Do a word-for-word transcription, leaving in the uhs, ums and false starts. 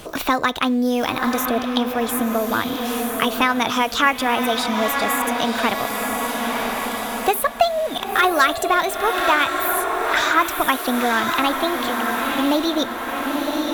felt like I knew and understood every single one. I found that her characterization was just incredible. There's something I liked about this book that's hard to put my finger on, and I think maybe the